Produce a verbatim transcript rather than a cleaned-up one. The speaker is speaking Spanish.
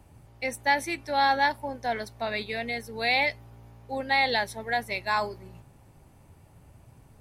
Está situada junto a los Pabellones Güell, una de las obras de Gaudí.